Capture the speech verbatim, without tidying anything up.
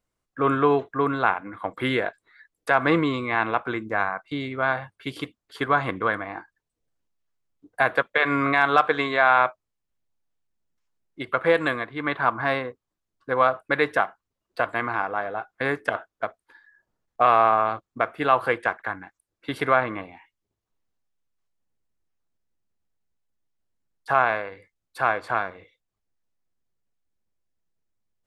รุ่นลูกรุ่นหลานของพี่อ่ะจะไม่มีงานรับปริญญาพี่ว่าพี่คิดคิดว่าเห็นด้วยไหมอ่ะอาจจะเป็นงานรับปริญญาอีกประเภทหนึ่งอะที่ไม่ทำให้เรียกว่าไม่ได้จัดจัดในมหาลัยละไม่ได้จัดแบบเอ่อแบบที่เราเคยจัดกันอ่ะพี่คิดว่ายังไงอะใช่ใช่ใช่